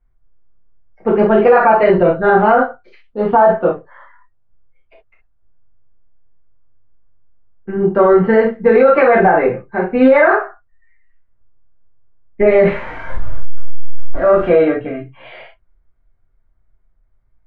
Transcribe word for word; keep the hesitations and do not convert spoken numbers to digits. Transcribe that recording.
Porque fue el que la patentó. Ajá, exacto. Entonces, yo digo que verdadero. Así era. Eh, ok, ok.